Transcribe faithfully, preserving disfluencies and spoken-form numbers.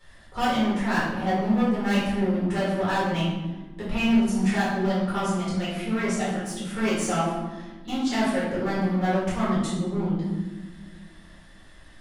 Caught in a trap, it had lumbered the night through in dreadful agony. The pain of its entrapped limb causing it to make furious efforts to free itself, each effort but lending another torment to the wound.